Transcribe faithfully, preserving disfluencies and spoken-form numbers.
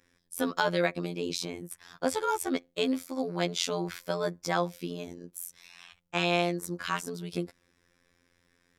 some other recommendations. Let's talk about some influential Philadelphians and some costumes we can